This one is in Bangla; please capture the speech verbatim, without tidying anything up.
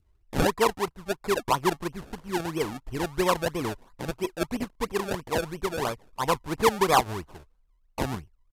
আয়কর কর্তৃপক্ষের আগের প্রতিশ্রুতি অনুযায়ী ফেরত দেওয়ার বদলে আমাকে অতিরিক্ত পরিমাণ কর দিতে বলায় আমার প্রচণ্ড রাগ হয়েছে। আমি